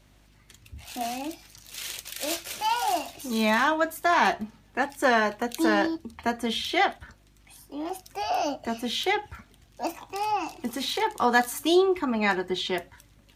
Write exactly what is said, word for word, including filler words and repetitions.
Okay. What's this? Yeah, what's that? That's a that's a that's a ship. What's this? That's a ship. What's this? It's a ship. Oh, that's steam coming out of the ship.